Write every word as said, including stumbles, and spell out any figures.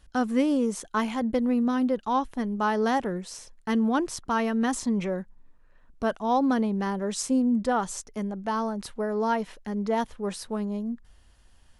Of these I had been reminded often by letters, and once by a messenger, but all money matters seemed dust in the balance where life and death were swinging.